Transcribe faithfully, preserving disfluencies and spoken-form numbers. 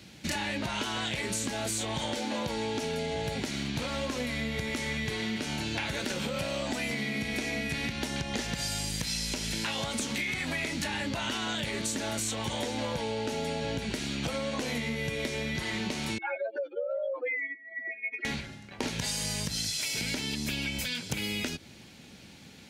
Daima, it's not so low. Hurry, I got to hurry. I want to give in Daima, it's not so low. Hurry, I got to hurry.